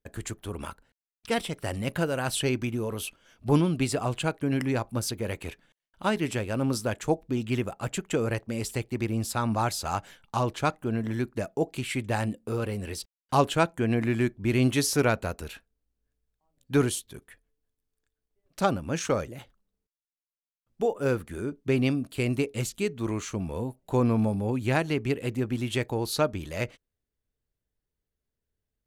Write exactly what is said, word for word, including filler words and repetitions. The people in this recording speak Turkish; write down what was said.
küçük durmak. Gerçekten ne kadar az şey biliyoruz. Bunun bizi alçak gönüllü yapması gerekir. Ayrıca yanımızda çok bilgili ve açıkça öğretmeye istekli bir insan varsa, alçak gönüllülükle o kişiden öğreniriz. Alçak gönüllülük birinci sıradadır. Dürüstlük. Tanımı şöyle. Bu övgü, benim kendi eski duruşumu, konumumu yerle bir edebilecek olsa bile,